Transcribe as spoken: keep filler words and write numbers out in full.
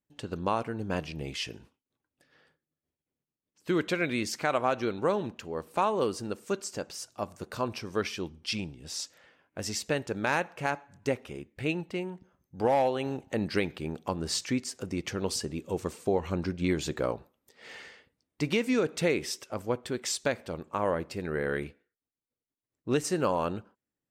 to the modern imagination. Through Eternity's Caravaggio in Rome tour follows in the footsteps of the controversial genius, as he spent a madcap decade painting, brawling, and drinking on the streets of the Eternal City over four hundred years ago. To give you a taste of what to expect on our itinerary, listen on